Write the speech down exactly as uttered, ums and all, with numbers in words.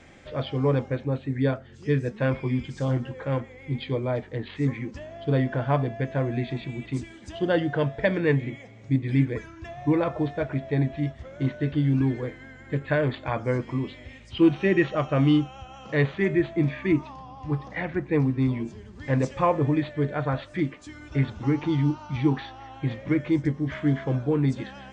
as your Lord and personal Savior, this is the time for you to tell Him to come into your life and save you, so that you can have a better relationship with Him, so that you can permanently be delivered. Roller coaster Christianity is taking you nowhere. The times are very close. So say this after me, and say this in faith with everything within you. And the power of the Holy Spirit as I speak is breaking you yokes, is breaking people free from bondages,